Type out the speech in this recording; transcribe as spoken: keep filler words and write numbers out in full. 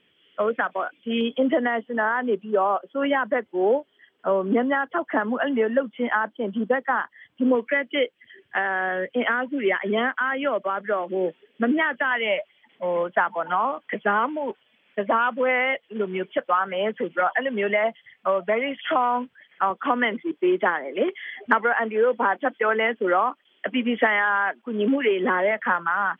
ဟိုစားပေါ့ဒီ international ကနေပြီးတော့အစိုးရဘက်ကိုဟိုများများထောက်ခံမှုအဲ့လိုလှုပ်ချင်းအားဖြင့်ဒီဘက်က democratic အဲအင်အားစုတွေကအရန်အားရော့သွားပြီးတော့ဟိုမမျှတတဲ့ဟိုစားပေါ့နော်ကစားမှုကစားပွဲလိုမျိုးဖြစ်သွားမယ်ဆိုပြီးတော့အဲ့လိုမျိုးလဲဟို very strong comments ပေးကြတယ်လေနောက်ပြီးတော့အန်ဒီတို့ဘာချက်ပြောလဲဆိုတော့အပြည်ပြည်ဆိုင်ရာကုညီမှုတွေလာတဲ့အခါမှာ